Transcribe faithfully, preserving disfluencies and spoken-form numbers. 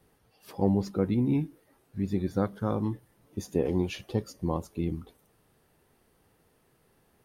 Frau Muscardini, wie Sie gesagt haben, ist der englische Text maßgebend.